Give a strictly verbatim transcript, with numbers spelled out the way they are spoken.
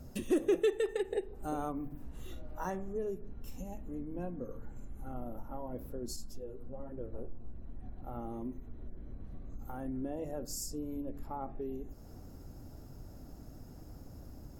um, I really can't remember uh, how I first uh, learned of it. Um, I may have seen a copy